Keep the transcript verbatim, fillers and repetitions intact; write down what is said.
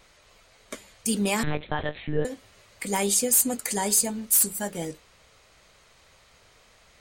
Die Mehrheit war dafür, Gleiches mit Gleichem zu vergelten.